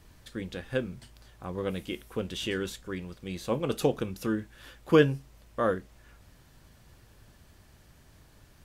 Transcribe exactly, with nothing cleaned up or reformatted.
screen to him. Uh, we're going to get Quinn to share his screen with me. So I'm going to talk him through. Quinn, bro,